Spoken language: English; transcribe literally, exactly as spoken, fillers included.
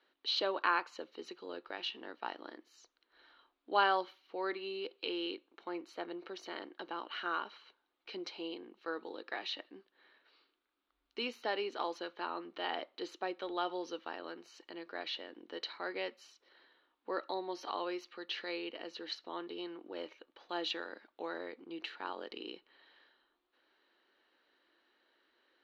show acts of physical aggression or violence, while forty-eight point seven percent, about half, contain verbal aggression. These studies also found that despite the levels of violence and aggression, the targets were almost always portrayed as responding with pleasure or neutrality.